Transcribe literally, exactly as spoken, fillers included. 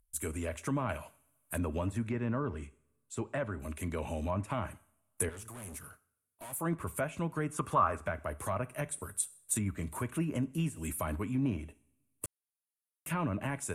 go the extra mile, and the ones who get in early so everyone can go home on time. There's Grainger, offering professional-grade supplies backed by product experts so you can quickly and easily find what you need. Count on access